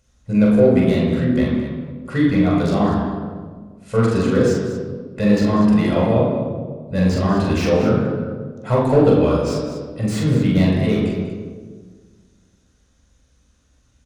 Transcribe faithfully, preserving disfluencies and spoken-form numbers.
Then the pole began creeping, creeping up his arm. First his wrist, then his arm to the elbow, then his arm to the shoulder. How cold it was, and soon it began to ache.